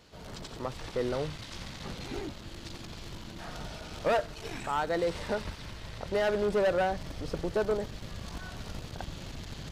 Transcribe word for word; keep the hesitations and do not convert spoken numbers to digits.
Mastelão. ओए पागल है, अपने आप नीचे कर रहा है, मुझसे पूछा तूने?